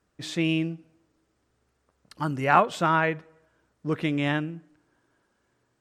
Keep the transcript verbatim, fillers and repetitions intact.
seen on the outside looking in.